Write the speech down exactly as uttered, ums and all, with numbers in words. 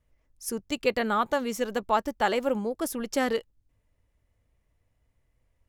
சுத்திக் கெட்ட நாத்தம் வீசுறத பாத்து தலைவர் மூக்க சுளிச்சாரு.